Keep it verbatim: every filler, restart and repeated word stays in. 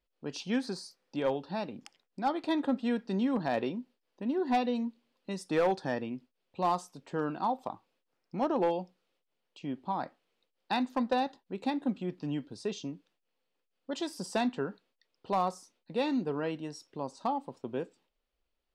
which uses the old heading. Now we can compute the new heading. The new heading is the old heading plus the term alpha, modulo two pi. And from that we can compute the new position, which is the center, plus again the radius plus half of the width,